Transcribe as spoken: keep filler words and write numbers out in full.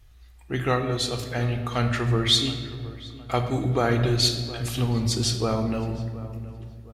Regardless of any controversy, Abu Ubaida's influence is well known.